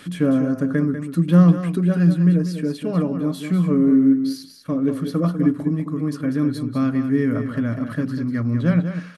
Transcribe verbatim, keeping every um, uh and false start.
Tu as, t'as quand même plutôt bien, plutôt bien résumé la situation. Alors bien sûr, euh, c- enfin, il faut savoir que les premiers colons israéliens ne sont pas arrivés euh, après la, après la Deuxième Guerre mondiale.